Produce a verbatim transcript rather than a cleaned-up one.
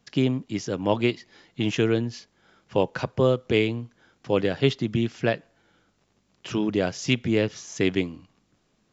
scheme is a mortgage insurance for couple paying for their H D B flat through their C P F saving.